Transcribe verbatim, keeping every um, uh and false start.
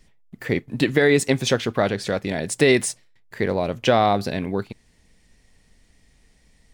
create various infrastructure projects throughout the United States, create a lot of jobs, and working